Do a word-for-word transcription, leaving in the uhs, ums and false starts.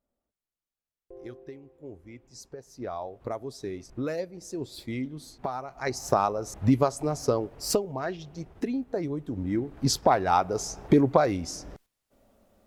Eu tenho um convite especial para vocês. Levem seus filhos para as salas de vacinação. São mais de trinta e oito mil espalhadas pelo país.